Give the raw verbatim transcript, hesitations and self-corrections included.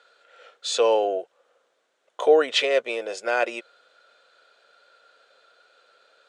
So Corey Champion is not even